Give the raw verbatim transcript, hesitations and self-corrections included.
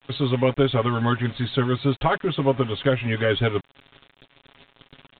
about this, other emergency services. Talk to us about the discussion you guys had